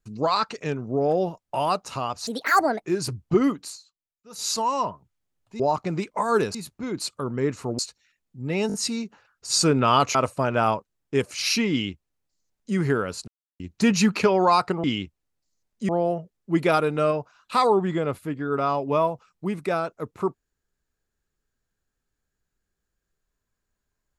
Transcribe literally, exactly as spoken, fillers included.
Rock and Roll Autopsy. The album is Boots. The song, the Walking the Artist. These boots are made for Nancy Sinatra. To find out if she, you hear us, did you kill rock and roll? We got to know. How are we going to figure it out? Well, we've got a per